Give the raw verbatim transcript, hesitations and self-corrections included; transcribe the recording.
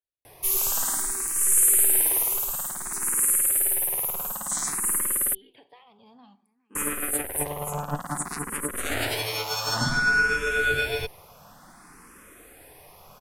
Thật ra là như thế này.